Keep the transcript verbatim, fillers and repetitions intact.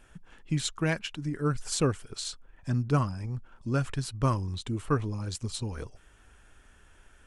He scratched the earth's surface, and dying, left his bones to fertilize the soil.